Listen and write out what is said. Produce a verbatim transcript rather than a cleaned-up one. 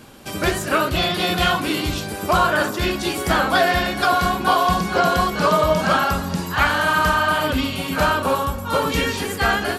Wyschronienie miał miś oraz dzieci z całego Mokotowa.